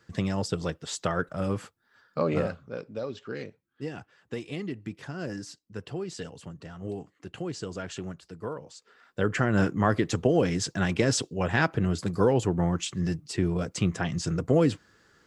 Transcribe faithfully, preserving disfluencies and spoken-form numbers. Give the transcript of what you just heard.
everything else. It was like the start of. Oh yeah, uh, that that was great. Yeah, they ended because the toy sales went down. Well, the toy sales actually went to the girls. They were trying to market to boys, and I guess what happened was the girls were more interested to uh, Teen Titans than the boys.